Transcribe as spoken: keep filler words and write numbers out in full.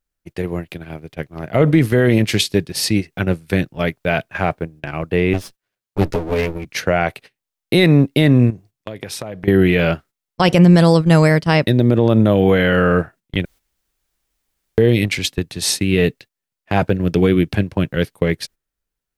they weren't going to have the technology. I would be very interested to see an event like that happen nowadays with the way we track in, in like a Siberia. Like in the middle of nowhere type. In the middle of nowhere, you know. Very interested to see it happen with the way we pinpoint earthquakes.